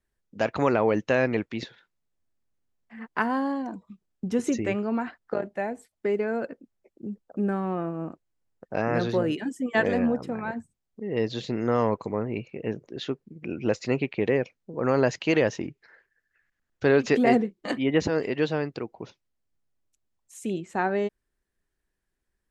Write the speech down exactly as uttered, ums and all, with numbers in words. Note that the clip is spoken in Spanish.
dar como la vuelta en el piso. Ah, yo sí Sí. tengo mascotas, pero no, Ah, no he eso sí. podido enseñarles Eh, mucho bueno, más. eso sí, no, como dije, es- eso las tienen que querer. Bueno, las quiere así. Pero, se- eh, Claro. y ellas saben- ellos saben trucos. Sí, sabe.